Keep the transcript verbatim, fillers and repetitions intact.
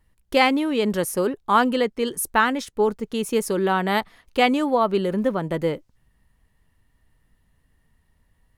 கேன்யூ என்ற சொல் ஆங்கிலத்தில் ஸ்பானிஷ்-போர்த்துகீசிய சொல்லான கேன்யூவாவிலிருந்து வந்தது.